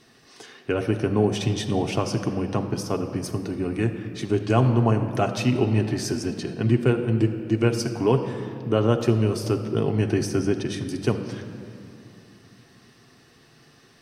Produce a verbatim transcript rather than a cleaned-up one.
Era, cred că, nouăzeci și cinci nouăzeci și șase, când mă uitam pe stradă prin Sfântul Gheorghe și vedeam numai Daci o mie trei sute zece, în, diver, în diverse culori, dar Daci o mie trei sute zece și îmi ziceam,